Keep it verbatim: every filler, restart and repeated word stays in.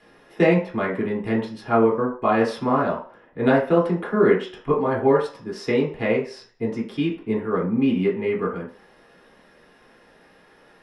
thanked my good intentions, however, by a smile, and I felt encouraged to put my horse to the same pace and to keep in her immediate neighborhood.